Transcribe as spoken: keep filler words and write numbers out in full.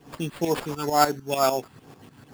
He forces a ride while